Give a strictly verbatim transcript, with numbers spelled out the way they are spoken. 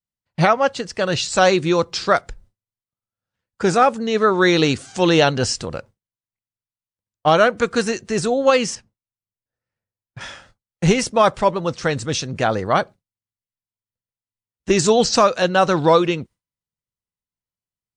how much it's going to save your trip. Because I've never really fully understood it. I don't, because it, there's always, here's my problem with Transmission Gully, right? There's also another roading.